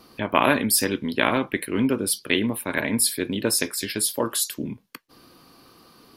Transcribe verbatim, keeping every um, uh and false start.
Er war im selben Jahr Begründer des Bremer Vereins für Niedersächsisches Volkstum.